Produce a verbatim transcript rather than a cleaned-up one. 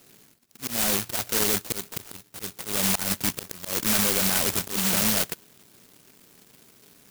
you know, decorated to, to, to, to remind people to vote. Remember when that was a big thing? Like,